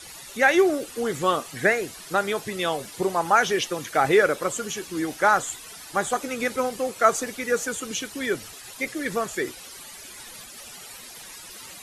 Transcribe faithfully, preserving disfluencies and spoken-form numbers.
E aí o, o Ivan vem, na minha opinião, por uma má gestão de carreira, para substituir o Cássio, mas só que ninguém perguntou ao Cássio se ele queria ser substituído. O que, que o Ivan fez?